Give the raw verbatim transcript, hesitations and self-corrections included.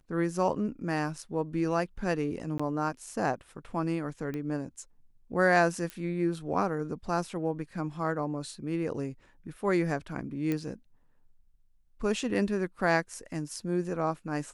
The resultant mass will be like putty and will not set for twenty or thirty minutes. Whereas if you use water, the plaster will become hard almost immediately before you have time to use it. Push it into the cracks and smooth it off nicely.